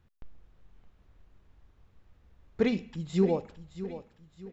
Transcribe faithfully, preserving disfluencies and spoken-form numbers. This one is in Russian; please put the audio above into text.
при идиот идиот идиот